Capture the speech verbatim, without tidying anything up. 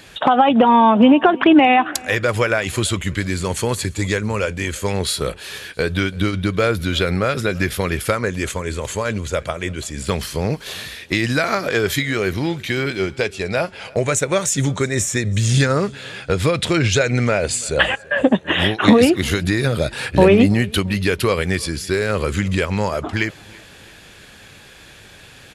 Je travaille dans une école primaire. Eh ben voilà, il faut s'occuper des enfants. C'est également la défense de, de, de base de Jeanne Maz. Elle défend les femmes, elle défend les enfants. Elle nous a parlé de ses enfants. Et là, euh, figurez-vous que euh, Tatiana, on va savoir si vous connaissez bien votre Jeanne Maz. Vous voyez oui. ce que je veux dire ? La oui. minute obligatoire et nécessaire, vulgairement appelée